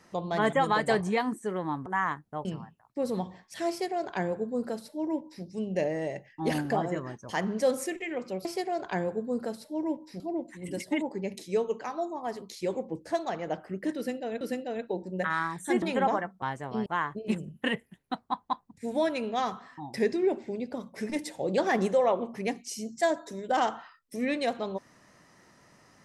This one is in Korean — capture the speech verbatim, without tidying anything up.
것만 맞아, 있는데 맞아. 막 뉘앙스로만 나. 너 맞아, 응. 맞아. 그래서 막 사실은 알고 보니까 서로 부부인데 어, 맞아, 약간 맞아. 반전 스릴러처럼 사실은 알고 보니까 서로 부, 서로 부부인데 서로 그냥 기억을 까먹어가지고 기억을 못한 거 아니야? 나 그렇게도 생각을 또 생각했고 근데 아, 한 슬 번인가? 들어버렸, 맞아, 응, 맞아. 응. 이거를, 두 번인가 어. 되돌려 보니까 그게 전혀 아니더라고. 그냥 진짜 둘 다 불륜이었던 거.